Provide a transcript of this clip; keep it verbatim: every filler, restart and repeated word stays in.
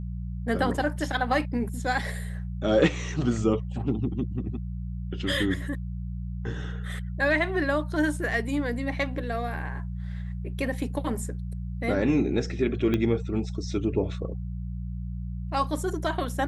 ده انت ما كمل. اتفرجتش على فايكنجز بقى. آه، بالظبط. ما شفتوش. انا بحب اللي هو القصص القديمة دي، بحب اللي هو كده في كونسبت، مع فاهم. ان ناس كتير بتقول لي جيم اوف ثرونز قصته تحفه. اه قصته تحفة، بس